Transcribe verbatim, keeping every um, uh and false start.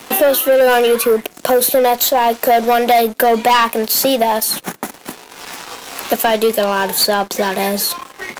First video on YouTube, posting it so I could one day go back and see this. If I do get a lot of subs, that is.